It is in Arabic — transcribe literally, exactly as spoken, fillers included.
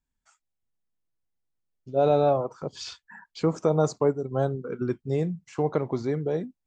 لا لا لا، ما تخافش. شفت انا سبايدر مان الاتنين، مش هما كانوا جزئين باين؟